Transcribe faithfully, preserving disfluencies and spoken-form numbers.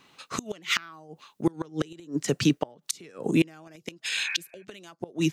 who and how we're relating to people too, you know, and I think just opening up what we